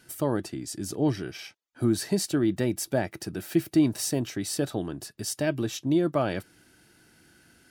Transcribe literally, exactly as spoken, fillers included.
authorities is Orges, whose history dates back to the fifteenth century settlement established nearby.